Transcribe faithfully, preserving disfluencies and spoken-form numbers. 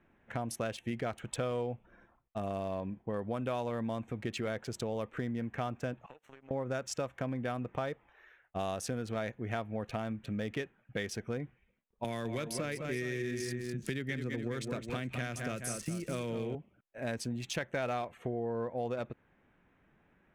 com slash vgotwito, um, where one dollar a month will get you access to all our premium content. Hopefully more of that stuff coming down the pipe uh, as soon as I, we have more time to make it, basically. Our, our website, website is, is videogamesoftheworst dot pinecast dot co. And so you check that out for all the episodes.